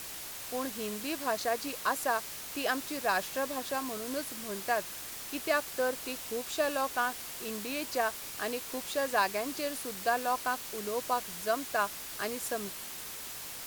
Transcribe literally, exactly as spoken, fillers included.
पूण हिंदी भाशा जी आसा ती आमची राष्ट्रभाशा म्हणूनच म्हणटात कित्याक तर ती खुबश्या लोकांक इंडियेच्या आनी खुबश्या जाग्यांचेर सुद्दां लोकांक उलोवपाक जमता आनी सम